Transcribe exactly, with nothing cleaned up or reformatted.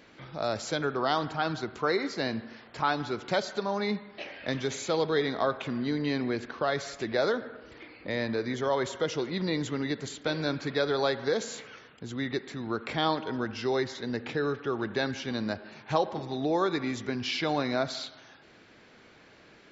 uh, centered around times of praise and times of testimony and just celebrating our communion with Christ together. And uh, these are always special evenings when we get to spend them together like this, as we get to recount and rejoice in the character, redemption, and the help of the Lord that He's been showing us